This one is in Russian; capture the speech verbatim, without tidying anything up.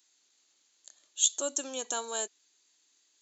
что ты мне там это